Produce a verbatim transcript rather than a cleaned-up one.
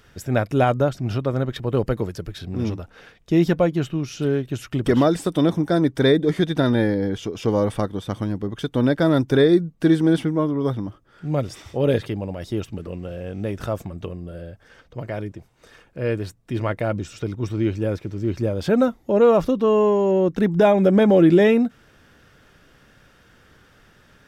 Στην Ατλάντα, στη Μινεσότα δεν έπαιξε ποτέ. Ο Πέκοβιτς έπαιξε στη Μινεσότα. Mm. Και είχε πάει και στους, και στους Clippers. Και μάλιστα τον έχουν κάνει trade, όχι ότι ήταν σο, σοβαρό φάκτο στα χρόνια που έπαιξε, τον έκαναν trade τρεις μήνες πριν από το πρωτάθλημα. Μάλιστα. Ωραίες και οι μονομαχίες του με τον Νέιτ Χάφμαν, τον, τον Μακαρίτη ε, της Μακάμπη στους τελικούς του δύο χιλιάδες και του δύο χιλιάδες ένα. Ωραίο αυτό το trip down the memory lane.